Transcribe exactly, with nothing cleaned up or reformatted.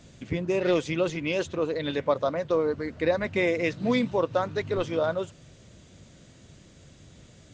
El fin de reducir los siniestros en el departamento. Créame que es muy importante que los ciudadanos